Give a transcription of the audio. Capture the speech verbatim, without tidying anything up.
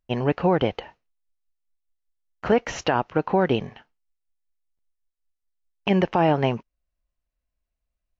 recorded. Click Stop Recording. In the file name